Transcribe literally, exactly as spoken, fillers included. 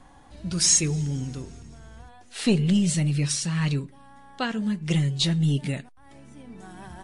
do seu mundo. Feliz aniversário para uma grande amiga.